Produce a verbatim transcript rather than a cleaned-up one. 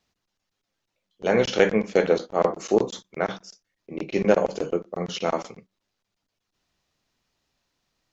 Lange Strecken fährt das Paar bevorzugt nachts, wenn die Kinder auf der Rückbank schlafen.